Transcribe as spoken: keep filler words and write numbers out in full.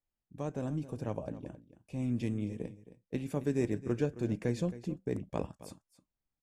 Va dall'amico Travaglia, che è ingegnere, e gli fa vedere il progetto di Caisotti per il palazzo.